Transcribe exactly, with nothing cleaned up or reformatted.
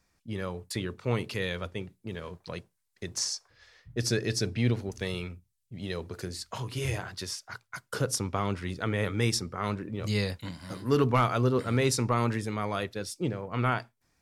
you know, to your point, Kev, I think, you know, like it's, it's a, it's a beautiful thing, you know, because, oh yeah, I just, I, I cut some boundaries. I mean, I made some boundaries, you know, yeah. mm-hmm. a little, a little, I made some boundaries in my life that's, you know, I'm not